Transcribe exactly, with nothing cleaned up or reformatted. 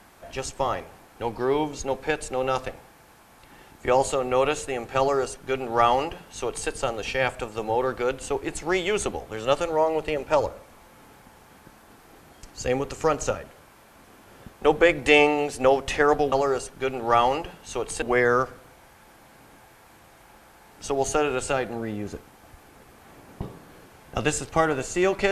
just fine. No grooves, no pits, no nothing. If you also notice, the impeller is good and round, so it sits on the shaft of the motor good, so it's reusable. There's nothing wrong with the impeller. Same with the front side. No big dings, no terrible. The impeller is good and round, so it's where. So we'll set it aside and reuse it. Now this is part of the seal kit.